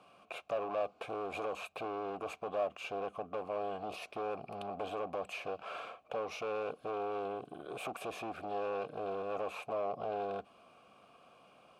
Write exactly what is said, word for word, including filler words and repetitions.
z paru lat wzrost gospodarczy, rekordowo niskie bezrobocie, to, że sukcesywnie rosną